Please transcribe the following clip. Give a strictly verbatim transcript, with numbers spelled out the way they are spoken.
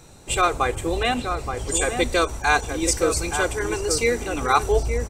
Shot by Toolman, Shot by Toolman, which I picked up at the East Coast Slingshot Tournament this year in the raffle.